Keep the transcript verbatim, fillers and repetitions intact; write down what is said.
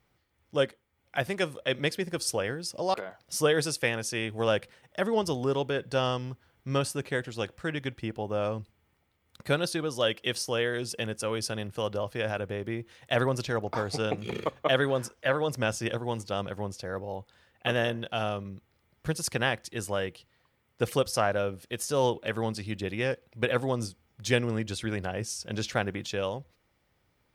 like I think of it makes me think of Slayers a lot. Okay. Slayers is fantasy where like everyone's a little bit dumb. Most of the characters are like pretty good people though. Konosuba is like if Slayers and It's Always Sunny in Philadelphia had a baby. Everyone's a terrible person. everyone's everyone's messy. Everyone's dumb. Everyone's terrible. And then um, Princess Connect is like the flip side of it's still everyone's a huge idiot, but everyone's genuinely just really nice and just trying to be chill.